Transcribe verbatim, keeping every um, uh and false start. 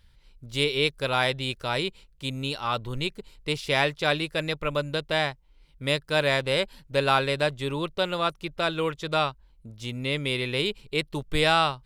जे एह् कराए दी इकाई किन्नी आधुनिक ते शैल चाल्ली कन्नै प्रबंधत ऐ। में घरै दे दलालै दा जरूर धन्नवाद कीता लोड़चदा जि'न्नै मेरे लेई एह् तुप्पेआ।